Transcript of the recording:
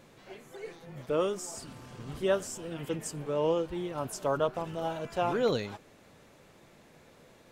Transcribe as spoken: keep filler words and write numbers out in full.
Those... He has invincibility on startup on that attack. Really?